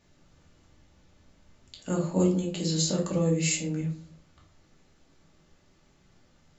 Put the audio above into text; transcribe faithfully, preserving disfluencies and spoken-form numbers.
охотники за сокровищами